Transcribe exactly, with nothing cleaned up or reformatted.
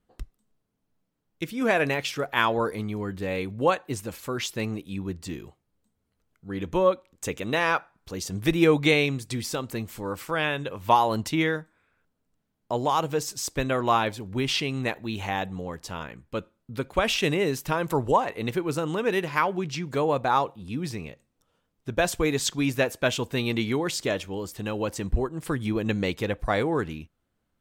If you had an extra hour in your day, what is the first thing that you would do? Read a book, take a nap, play some video games, do something for a friend, volunteer. A lot of us spend our lives wishing that we had more time. But the question is, time for what? And if it was unlimited, how would you go about using it? The best way to squeeze that special thing into your schedule is to know what's important for you and to make it a priority.